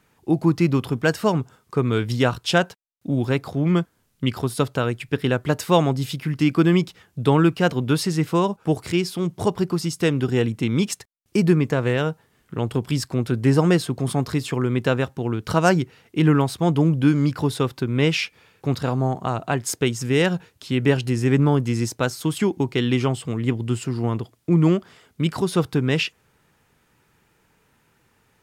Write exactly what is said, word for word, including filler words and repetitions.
Aux côtés d'autres plateformes comme VRChat ou Rec Room, Microsoft a récupéré la plateforme en difficulté économique dans le cadre de ses efforts pour créer son propre écosystème de réalité mixte et de métavers. L'entreprise compte désormais se concentrer sur le métavers pour le travail et le lancement donc de Microsoft Mesh, contrairement à Altspace V R qui héberge des événements et des espaces sociaux auxquels les gens sont libres de se joindre ou non. Microsoft Mesh